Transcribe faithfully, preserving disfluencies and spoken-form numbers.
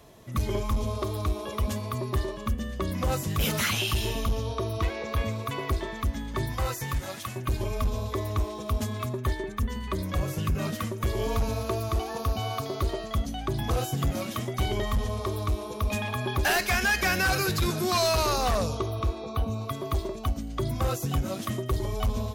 Ekene Chukwu